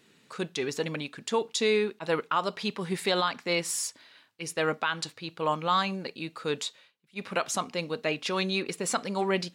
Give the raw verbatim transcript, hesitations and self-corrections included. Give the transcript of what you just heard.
could do? Is there anyone you could talk to? Are there other people who feel like this? Is there a band of people online that you could, if you put up something, would they join you? Is there something already